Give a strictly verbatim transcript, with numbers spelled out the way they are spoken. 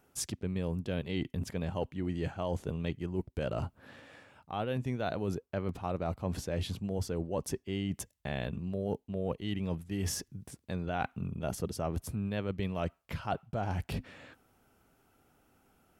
skip a meal and don't eat, and it's going to help you with your health and make you look better. I don't think that was ever part of our conversations, more so what to eat and more more eating of this and that and that sort of stuff. It's never been like cut back.